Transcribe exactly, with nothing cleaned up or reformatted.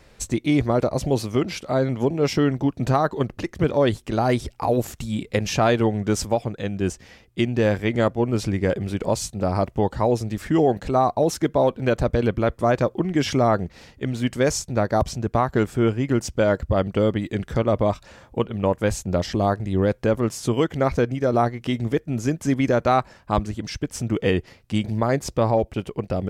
De. Malte Asmus wünscht einen wunderschönen guten Tag und blickt mit euch gleich auf die Entscheidungen des Wochenendes in der Ringer-Bundesliga im Südosten. Da hat Burghausen die Führung klar ausgebaut in der Tabelle, bleibt weiter ungeschlagen. Im Südwesten, da gab es ein Debakel für Riegelsberg beim Derby in Köllerbach, und im Nordwesten, da schlagen die Red Devils zurück. Nach der Niederlage gegen Witten sind sie wieder da, haben sich im Spitzenduell gegen Mainz behauptet und damit